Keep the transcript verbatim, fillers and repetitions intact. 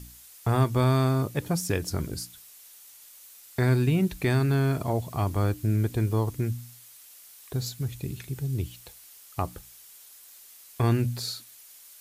aber etwas seltsam ist. Er lehnt gerne auch Arbeiten mit den Worten »Das möchte ich lieber nicht« ab. Und